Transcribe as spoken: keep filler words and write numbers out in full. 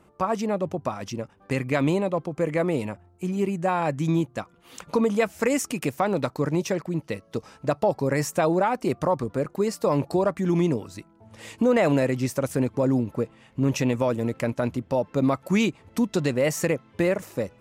pagina dopo pagina, pergamena dopo pergamena, e gli ridà dignità, come gli affreschi che fanno da cornice al quintetto, da poco restaurati e proprio per questo ancora più luminosi. Non è una registrazione qualunque, non ce ne vogliono i cantanti pop, ma qui tutto deve essere perfetto.